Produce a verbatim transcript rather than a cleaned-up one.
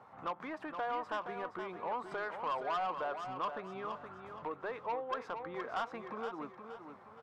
Now P S three titles have been appearing on search for a while, that's nothing new, but they always appear as included with